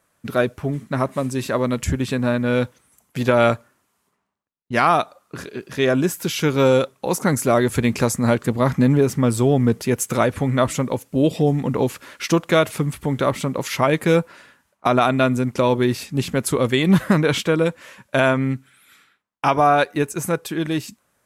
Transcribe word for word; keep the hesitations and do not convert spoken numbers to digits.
drei Punkten hat man sich aber natürlich in eine wieder, ja, realistischere Ausgangslage für den Klassenerhalt gebracht, nennen wir es mal so, mit jetzt drei Punkten Abstand auf Bochum und auf Stuttgart, fünf Punkte Abstand auf Schalke. Alle anderen sind, glaube ich, nicht mehr zu erwähnen an der Stelle. Ähm, aber jetzt ist natürlich